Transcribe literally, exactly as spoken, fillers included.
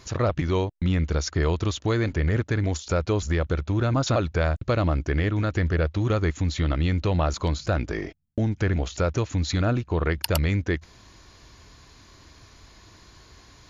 rápido, mientras que otros pueden tener termostatos de apertura más alta para mantener una temperatura de funcionamiento más constante. Un termostato funcional y correctamente